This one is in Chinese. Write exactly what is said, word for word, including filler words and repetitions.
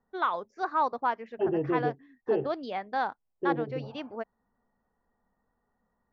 老字号的话，就是可能开了对对对对很多年的那种，就对对对。一定不会。